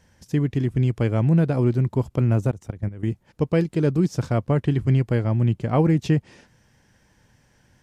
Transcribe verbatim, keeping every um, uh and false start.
سوي ټلیفوني پیغامونه د اوریدونکو خپل نظر څرګندوي. په پیل کې له دوی څخه په ټلیفوني پیغامونو کې اوري چې